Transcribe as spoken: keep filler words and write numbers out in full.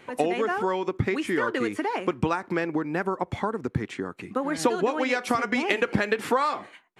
But today, overthrow though, the patriarchy. We still do it today. But black men were never a part of the patriarchy. But we're still so what doing were you trying today. to be independent from?